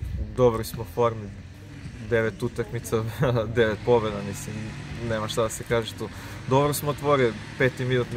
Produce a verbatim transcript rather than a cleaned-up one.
dobri smo formi, devet utakmica, devet pobjeda, mislim, nema šta da se kaže tu. Dobro smo otvorili, peti minut